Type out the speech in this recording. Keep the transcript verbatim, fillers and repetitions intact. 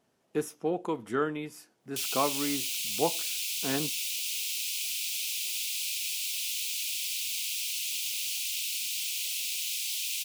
It spoke of journeys, discoveries, books, and